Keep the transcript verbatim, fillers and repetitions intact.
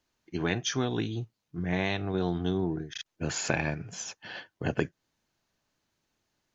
Eventually, man will nourish the sands where the